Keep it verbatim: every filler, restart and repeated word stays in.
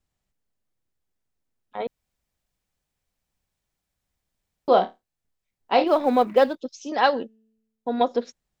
ايوه، ايوه، هما بجد تفصين قوي. هما تفصين.